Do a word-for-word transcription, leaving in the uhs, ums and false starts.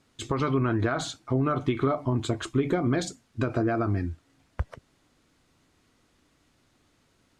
Disposa d'un enllaç a un article on s'explica més detalladament.